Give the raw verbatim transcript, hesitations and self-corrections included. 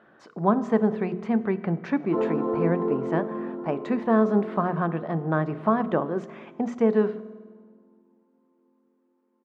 one seven three Temporary Contributory Parent Visa, pay two thousand five hundred ninety-five dollars instead of